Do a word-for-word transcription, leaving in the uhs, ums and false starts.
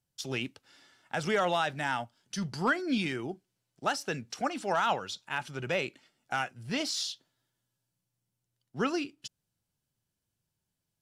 sleep, as we are live now, to bring you less than twenty-four hours after the debate, uh, this really